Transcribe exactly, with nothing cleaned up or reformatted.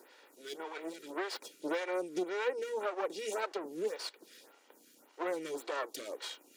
Did they know what he had to risk? Did they know what he had to risk wearing those dog tags?